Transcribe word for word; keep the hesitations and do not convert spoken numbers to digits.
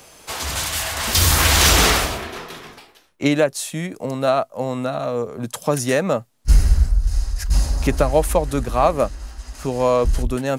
Et là-dessus, on a, on a euh, le troisième, qui est un renfort de grave pour, euh, pour donner un